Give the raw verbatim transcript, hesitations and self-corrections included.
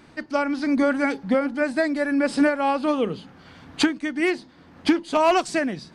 Kayıplarımızın görmezden gelinmesine razı oluruz. Çünkü biz Türk sağlık seniz.